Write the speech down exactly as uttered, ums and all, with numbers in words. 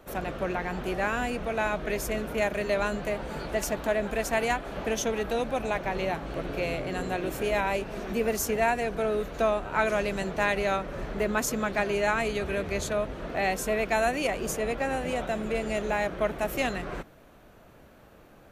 Por la cantidad y por la presencia relevante del sector empresarial, pero sobre todo por la calidad, porque en Andalucía hay diversidad de productos agroalimentarios de máxima calidad y yo creo que eso eh, se ve cada día y se ve cada día también en las exportaciones.